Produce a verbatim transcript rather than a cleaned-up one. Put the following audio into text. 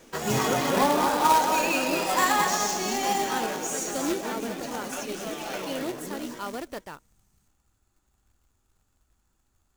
कमी आवर्तता असलेली किरणोत्सारी आवर्तता